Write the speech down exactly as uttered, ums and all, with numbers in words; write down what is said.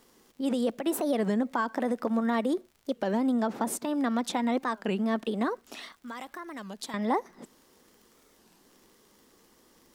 இது எப்படி செய்கிறதுன்னு பார்க்குறதுக்கு முன்னாடி இப்போ தான் நீங்கள் ஃபஸ்ட் டைம் நம்ம சேனல் பார்க்குறீங்க அப்படின்னா மறக்காமல் நம்ம சேனலை